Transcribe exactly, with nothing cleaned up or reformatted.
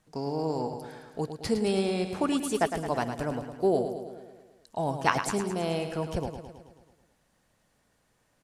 오트밀 포리지 같은 거 만들어 먹고 어, 아침에 그렇게 먹고